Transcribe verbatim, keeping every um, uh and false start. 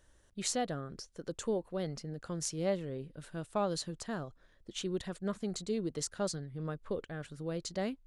You said, Aunt, that the talk went in the conciergerie of her father's hotel that she would have nothing to do with this cousin whom I put out of the way today?